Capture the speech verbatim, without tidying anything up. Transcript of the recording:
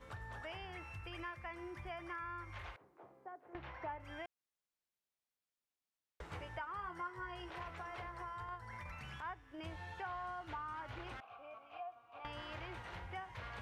वेत्ति न कंचन सतुस्सर्वे पितामह इह परः अग्निष्टोमाधिपतिर्यज्ञैरिष्ट